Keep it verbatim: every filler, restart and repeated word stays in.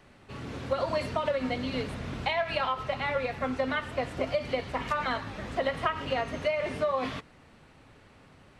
We're always following the news. Area after area, from Damascus to Idlib to Hama to Latakia to Deir ez-Zor.